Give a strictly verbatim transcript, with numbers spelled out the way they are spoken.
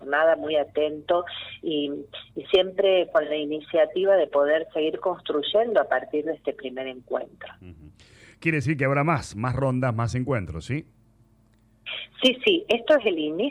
nada, muy atento y, y siempre con la iniciativa de poder seguir construyendo a partir de este primer encuentro. Uh-huh. Quiere decir que habrá más, más rondas, más encuentros, ¿sí? Sí, sí, esto es el inicio